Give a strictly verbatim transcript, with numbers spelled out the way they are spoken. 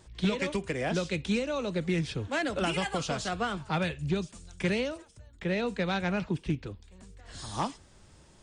Quiero, lo que tú creas. Lo que quiero o lo que pienso. Bueno, las dos cosas. cosas va. A ver, yo creo, creo que va a ganar justito. Ah.